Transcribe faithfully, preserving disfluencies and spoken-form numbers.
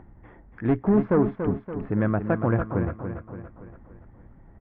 Les cons, ça ose tout, c'est même à ça qu'on les reconnaît.